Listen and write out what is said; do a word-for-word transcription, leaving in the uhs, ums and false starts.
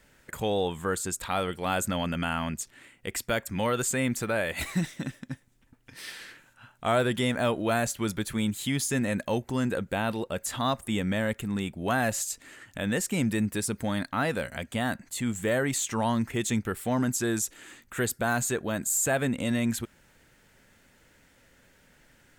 Cole versus Tyler Glasnow on the mound. Expect more of the same today. Our other game out west was between Houston and Oakland, a battle atop the American League West, and this game didn't disappoint either. Again, two very strong pitching performances. Chris Bassitt went seven innings